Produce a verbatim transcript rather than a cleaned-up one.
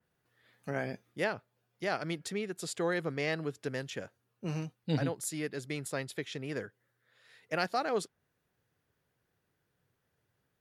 Right. Yeah. Yeah. I mean, to me, that's a story of a man with dementia. Mm-hmm. Mm-hmm. I don't see it as being science fiction either. And I thought I was